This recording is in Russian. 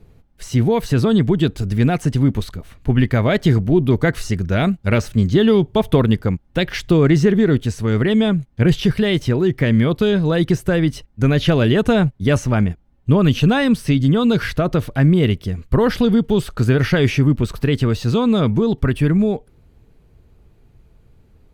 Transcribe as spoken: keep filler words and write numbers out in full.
Всего в сезоне будет двенадцать выпусков. Публиковать их буду, как всегда, раз в неделю по вторникам. Так что резервируйте свое время, расчехляйте лайкометы, лайки ставить. До начала лета я с вами. Ну а начинаем с Соединенных Штатов Америки. Прошлый выпуск, завершающий выпуск третьего сезона, был про тюрьму